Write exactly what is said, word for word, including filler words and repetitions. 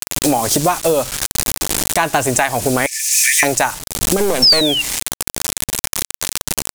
หมอคิดว่าเออการตัดสินใจของคุณไม้ยังจะมันเหมือนเป็น